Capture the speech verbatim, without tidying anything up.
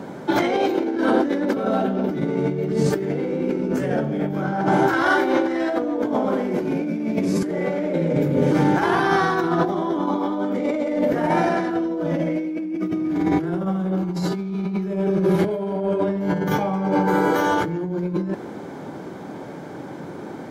Ain't nothing but a mistake. Tell me why I never wanted you to stay. I want it that way. Now I can see them falling apart.